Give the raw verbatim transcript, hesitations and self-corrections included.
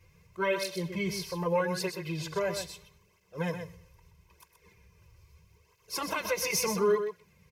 Grace and peace from our Lord and Savior Jesus Christ. Amen. Sometimes I see some group